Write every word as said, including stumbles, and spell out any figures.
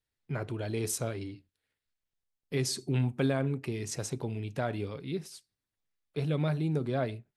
naturaleza y es un plan que se hace comunitario y es, es lo más lindo que hay.